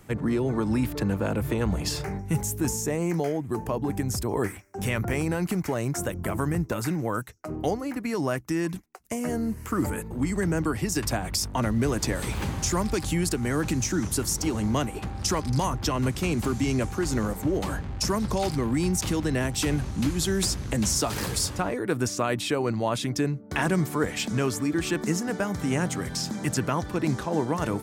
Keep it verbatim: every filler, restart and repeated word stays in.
real relief to Nevada families. It's the same old Republican story. Campaign on complaints that government doesn't work, only to be elected and prove it. We remember his attacks on our military. Trump accused American troops of stealing money. Trump mocked John McCain for being a prisoner of war. Trump called Marines killed in action losers and suckers. Tired of the sideshow in Washington? Adam Frisch knows leadership isn't about theatrics. It's about putting Colorado